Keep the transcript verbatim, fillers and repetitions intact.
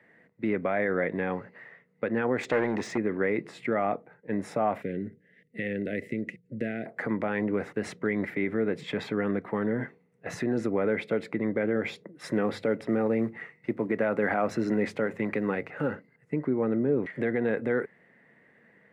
be a buyer right now. But now we're starting to see the rates drop and soften. And I think that combined with the spring fever that's just around the corner, as soon as the weather starts getting better, snow starts melting, people get out of their houses and they start thinking like, huh, I think we want to move. They're going to, they're,